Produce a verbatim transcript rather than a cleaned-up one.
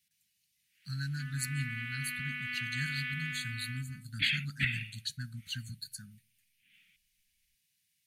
Ale nagle zmienił nastrój i przedzierżgnął się znów w naszego energicznego przywódcę.